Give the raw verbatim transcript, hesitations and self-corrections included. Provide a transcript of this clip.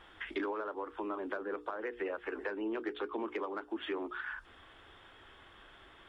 Y luego la labor fundamental de los padres es hacer ver al niño que esto es como el que va a una excursión.